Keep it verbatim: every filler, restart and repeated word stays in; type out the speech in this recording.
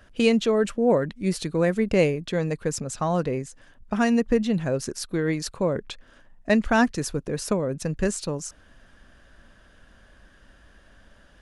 He and George Ward used to go every day during the Christmas holidays behind the pigeon house at Squeery's Court and practice with their swords and pistols.